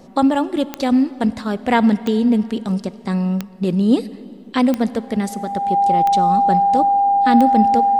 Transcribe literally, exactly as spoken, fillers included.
បំរុងរៀបចំបន្ថយប្រាំមន្ទីរនិងពីអង្គចាត់តាំងនានាអនុបន្ទប់គណៈសុវត្ថិភាពចរាចរណ៍បន្ទប់អនុបន្ទប់